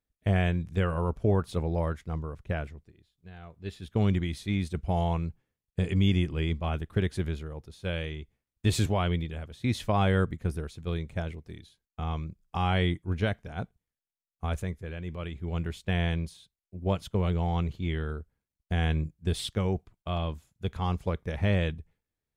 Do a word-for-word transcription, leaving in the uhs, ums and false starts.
and there are reports of a large number of casualties. Now, this is going to be seized upon immediately by the critics of Israel to say, this is why we need to have a ceasefire, because there are civilian casualties. Um, I reject that. I think that anybody who understands what's going on here and the scope of the conflict ahead